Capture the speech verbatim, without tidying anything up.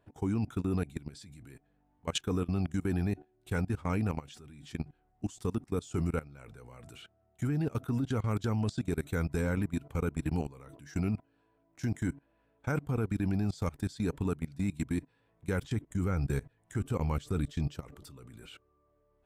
koyun kılığına girmesi gibi başkalarının güvenini kendi hain amaçları için ustalıkla sömürenler de vardır. Güveni akıllıca harcanması gereken değerli bir para birimi olarak düşünün. Çünkü her para biriminin sahtesi yapılabildiği gibi gerçek güven de kötü amaçlar için çarpıtılabilir.